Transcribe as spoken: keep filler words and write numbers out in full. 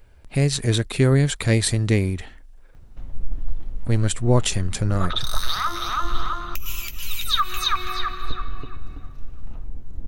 His is a curious case indeed. We must watch him tonight.